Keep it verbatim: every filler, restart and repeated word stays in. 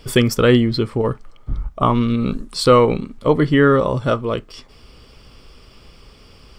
the things that I use it for. Um, so over here I'll have like